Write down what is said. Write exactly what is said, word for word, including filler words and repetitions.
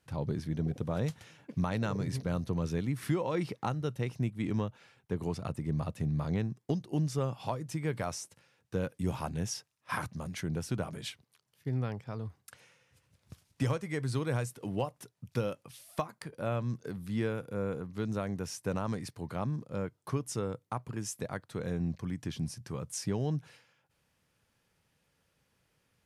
Taube ist wieder mit dabei. Mein Name ist Bernd Tomaselli. Für euch an der Technik wie immer der großartige Martin Mangen und unser heutiger Gast, der Johannes Hartmann. Schön, dass du da bist. Vielen Dank, hallo. Die heutige Episode heißt What the Fuck? Ähm, wir äh, würden sagen, dass der Name ist Programm. Äh, kurzer Abriss der aktuellen politischen Situation.